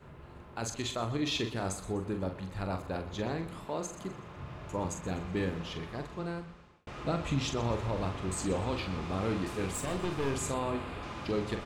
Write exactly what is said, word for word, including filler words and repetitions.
از کشورهای شکست خورده و بی‌طرف در جنگ خواست که فرانس در برن شرکت کنند و پیشنهادها و توصیه‌هاشون رو برای ارسال به ورسای، جایی که